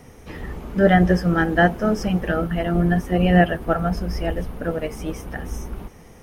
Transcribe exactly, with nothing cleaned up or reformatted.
Durante su mandato se introdujeron una serie de reformas sociales progresistas.